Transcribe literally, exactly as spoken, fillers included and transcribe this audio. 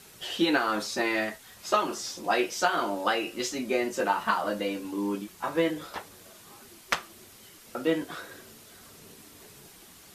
You know what I'm saying? Something slight, something light, just to get into the holiday mood. I've been, I've been,